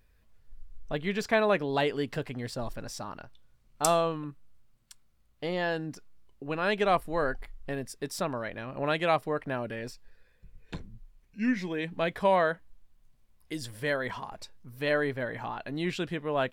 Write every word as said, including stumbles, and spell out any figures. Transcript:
Like, you're just kind of like lightly cooking yourself in a sauna. Um, and when I get off work, and it's it's summer right now, and when I get off work nowadays, usually my car is very hot, very, very hot. And usually people are like,